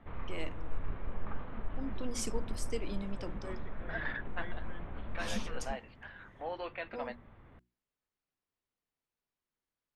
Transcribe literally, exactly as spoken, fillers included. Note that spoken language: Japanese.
け。本当に仕事してる犬見たことある。一回だけじゃないです。盲導犬とかめっ